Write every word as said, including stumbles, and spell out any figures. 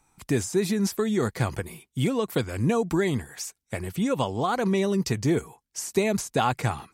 Decisions for your company. You look for the no-brainers. And if you have a lot of mailing to do, Stamps dot com